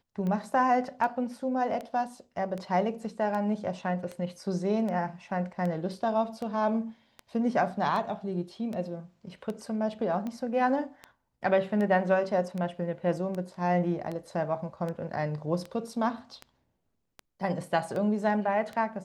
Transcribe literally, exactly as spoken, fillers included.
Du machst da halt ab und zu mal etwas, er beteiligt sich daran nicht, er scheint es nicht zu sehen, er scheint keine Lust darauf zu haben. Finde ich auf eine Art auch legitim. Also ich putze zum Beispiel auch nicht so gerne, aber ich finde, dann sollte er zum Beispiel eine Person bezahlen, die alle zwei Wochen kommt und einen Großputz macht. Dann ist das irgendwie sein Beitrag. Das